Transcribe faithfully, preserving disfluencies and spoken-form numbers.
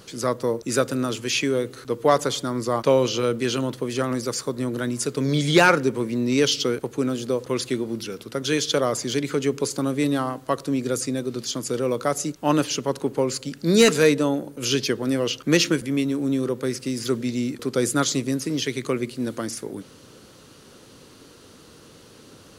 za to i za ten nasz wysiłek, dopłacać nam za to, że bierzemy odpowiedzialność za wschodnią granicę, to miliardy powinny jeszcze popłynąć do polskiego budżetu. Także jeszcze raz, jeżeli chodzi o postanowienia paktu migracyjnego dotyczące relokacji, one w przypadku Polski nie wejdą w życie, ponieważ myśmy w imieniu Unii Europejskiej zrobili tutaj znacznie więcej niż jakiekolwiek inne państwo Unii.